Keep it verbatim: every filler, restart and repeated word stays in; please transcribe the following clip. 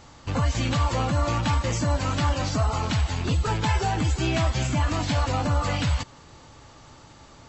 Poi si muovono, quante sono non lo so, i protagonisti oggi siamo solo noi.